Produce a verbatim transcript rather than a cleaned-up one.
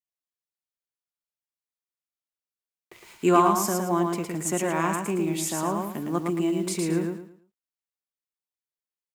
You also want to consider asking yourself and looking into